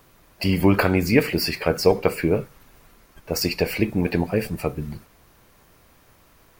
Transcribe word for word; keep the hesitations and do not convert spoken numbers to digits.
Die Vulkanisierflüssigkeit sorgt dafür, dass sich der Flicken mit dem Reifen verbindet.